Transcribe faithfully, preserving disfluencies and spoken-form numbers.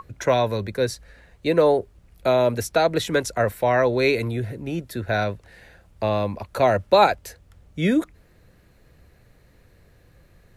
travel because, you know, um, the establishments are far away and you need to have um, a car. But you